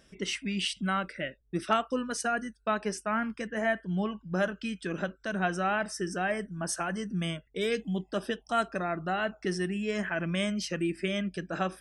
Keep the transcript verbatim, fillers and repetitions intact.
तशवीशनाक है। विफाकुल मसाजिद पाकिस्तान के तहत मुल्क भर की चौहत्तर हजार से जायद मसाजिद में एक मुत्तफ़िक़ा करारदाद के जरिए हरमैन शरीफेन के तहफ़्फ़ुज़